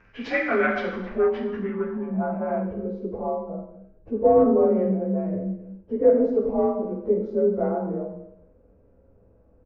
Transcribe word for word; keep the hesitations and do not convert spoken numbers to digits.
To take a letter purporting to be written in her hand to Mister Parker, to borrow money in her name, to get Mister Parker to think so badly of